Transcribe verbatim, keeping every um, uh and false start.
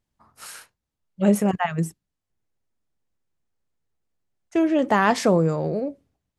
我很喜欢打游戏，就是打手游。